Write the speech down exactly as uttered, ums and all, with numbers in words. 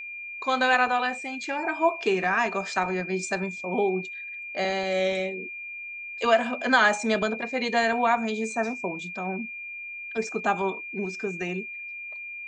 Quando eu era adolescente, eu era roqueira. Ai, gostava de Avenged Sevenfold. É, Eu era. Não, assim, minha banda preferida era o Avenged Sevenfold. Então, eu escutava músicas dele.